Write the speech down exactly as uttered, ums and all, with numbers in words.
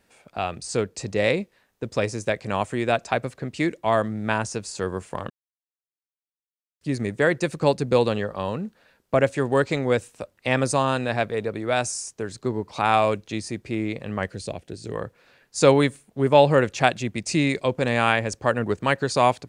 Um, so today, the places that can offer you that type of compute are massive server farms. Excuse me, very difficult to build on your own. But if you're working with Amazon, they have A W S, there's Google Cloud, G C P, and Microsoft Azure. So we've we've all heard of ChatGPT. OpenAI has partnered with Microsoft.